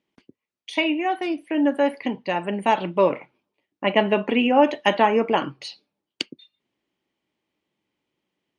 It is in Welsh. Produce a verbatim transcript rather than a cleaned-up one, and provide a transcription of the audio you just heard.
Treuliodd ei flynyddoedd cyntaf yn farbwr, mae ganddo briod a dau o blant.